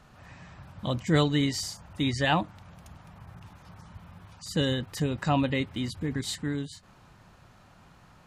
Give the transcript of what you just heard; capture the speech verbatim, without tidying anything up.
I'll drill these these out to, to accommodate these bigger screws.